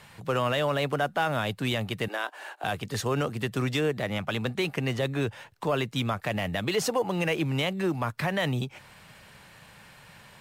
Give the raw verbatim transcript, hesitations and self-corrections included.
kepada orang lain, orang lain pun datang. Ha, itu yang kita nak, uh, kita seronok, kita teruja. Dan yang paling penting, kena jaga kualiti makanan. Dan bila sebut mengenai meniaga makanan ni,